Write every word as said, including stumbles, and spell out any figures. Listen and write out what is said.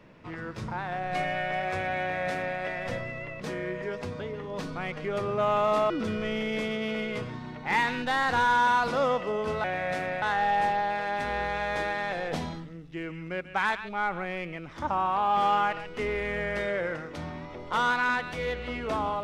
Your past, do you still think you love me and that I love last? Give me back my ringing heart, dear, and I give you all